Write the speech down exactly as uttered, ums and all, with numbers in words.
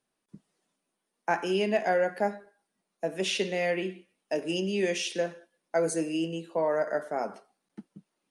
A Aíonna Oireachta, a Mhiseanéirí, a dhaoine uaisle agus a dhaoine chomhairle ar fad.